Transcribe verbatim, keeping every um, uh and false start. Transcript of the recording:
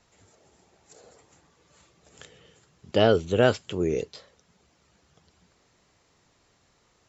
Да здравствует